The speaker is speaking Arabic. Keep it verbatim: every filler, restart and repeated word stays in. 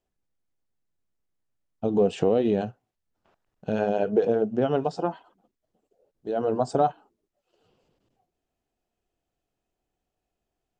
اكبر شويه. آه ب- آه، بيعمل مسرح. بيعمل مسرح.